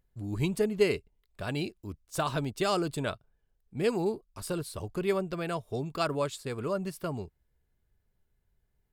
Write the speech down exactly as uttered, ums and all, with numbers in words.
ఊహించనిదే కానీ ఉత్సాహమిచ్చే ఆలోచన! మేము అసలు సౌకర్యవంతమైన హోమ్ కార్ వాష్ సేవలు అందిస్తాము.